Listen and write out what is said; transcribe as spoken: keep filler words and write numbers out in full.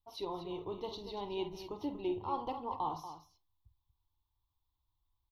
azzjoni u d-deċiżjonijiet diskutibbli għandek nuqqas.